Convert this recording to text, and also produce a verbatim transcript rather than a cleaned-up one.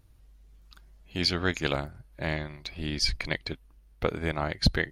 He's a regular, and he's connected, but then I expect